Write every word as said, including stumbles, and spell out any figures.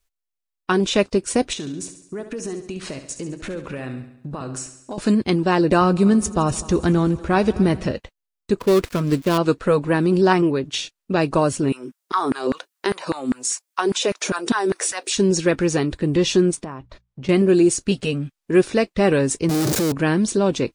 Unchecked exceptions represent defects in the program, bugs, often invalid arguments passed to a non-private method. To quote from the Java Programming Language, by Gosling, Arnold, and Holmes, unchecked runtime exceptions represent conditions that, generally speaking, reflect errors in the program's logic.